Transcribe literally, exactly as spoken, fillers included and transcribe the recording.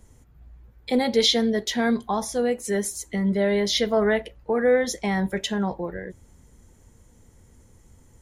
In addition, the term also exists in various chivalric orders and fraternal orders.